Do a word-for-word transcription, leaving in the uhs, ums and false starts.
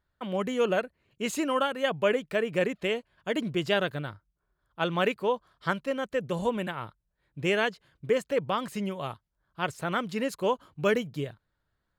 Modular ᱤᱥᱤᱱ ᱚᱲᱟᱜ ᱨᱮᱭᱟᱜ ᱵᱟᱹᱲᱤᱡ ᱠᱟᱹᱨᱤᱜᱚᱨᱤ ᱛᱮ ᱟᱹᱰᱤᱧ ᱵᱮᱡᱟᱨ ᱟᱠᱟᱱᱟ ᱾ ᱟᱞᱢᱟᱨᱤ ᱠᱚ ᱦᱟᱱᱛᱮᱼᱱᱟᱛᱮ ᱫᱚᱦᱚ ᱢᱮᱱᱟᱜᱼᱟ, ᱫᱮᱨᱟᱡᱽ ᱵᱮᱥᱛᱮ ᱵᱟᱝ ᱥᱤᱧᱚᱜᱼᱟ ᱟᱨ ᱥᱟᱱᱟᱢ ᱡᱤᱱᱤᱥ ᱠᱚ ᱵᱟᱹᱲᱤᱡ ᱜᱮᱭᱟ ᱾